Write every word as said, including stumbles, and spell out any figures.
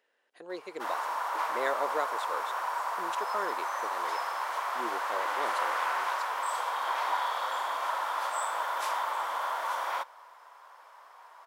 Henry Higginbotham, Mayor of Raffleshurst, and Mister Carnegie, said Henriette. You will call at once on the emergency.